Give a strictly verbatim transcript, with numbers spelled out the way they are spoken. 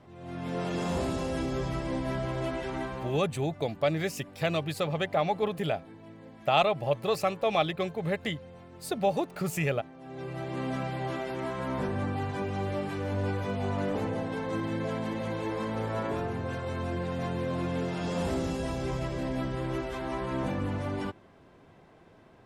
ପୁଅ ଯୋଉ କମ୍ପାନୀରେ ଶିକ୍ଷାନବିଶ ଭାବେ କାମ କରୁଥିଲା, ତାର ଭଦ୍ରଶାନ୍ତ ମାଲିକଙ୍କୁ ଭେଟି ସେ ବହୁତ ଖୁସି ହେଲା।